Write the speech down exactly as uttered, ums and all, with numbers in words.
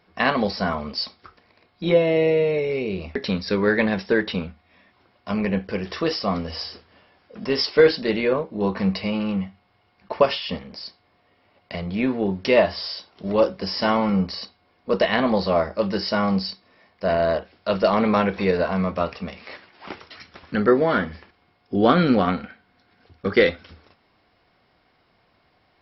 Animal sounds. Yay! thirteen, so we're gonna have thirteen. I'm gonna put a twist on this. This first video will contain questions, and you will guess what the sounds, what the animals are of the sounds that, of the onomatopoeia that I'm about to make. Number one, wang wang. Okay.